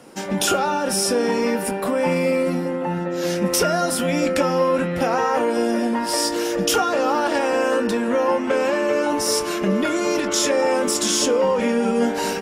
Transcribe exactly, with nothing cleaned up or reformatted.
and try to save the queen until we go to Paris and try our hand in romance. I need a chance to show you